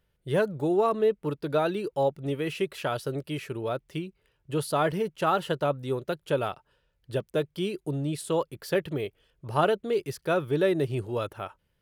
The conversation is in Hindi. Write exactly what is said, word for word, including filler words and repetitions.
यह गोवा में पुर्तगाली औपनिवेशिक शासन की शुरुआत थी, जो साढ़े चार शताब्दियों तक चला, जब तक कि उन्नीस सौ इकसठ में भारत में इसका विलय नहीं हुआ था।